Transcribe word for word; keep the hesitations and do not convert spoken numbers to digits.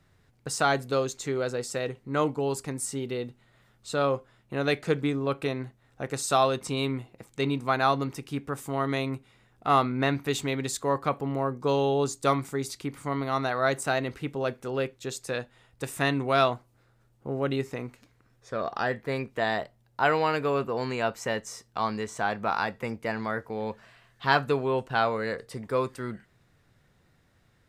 besides those two, as I said, no goals conceded. So, you know, they could be looking like a solid team if they need Wijnaldum to keep performing. Um, Memphis maybe to score a couple more goals. Dumfries to keep performing on that right side. And people like De Ligt just to defend well. Well, what do you think? So I think that I don't want to go with only upsets on this side, but I think Denmark will have the willpower to go through